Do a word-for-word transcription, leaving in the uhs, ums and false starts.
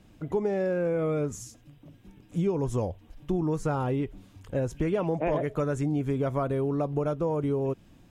come io lo so, tu lo sai, eh, spieghiamo un eh. po' che cosa significa fare un laboratorio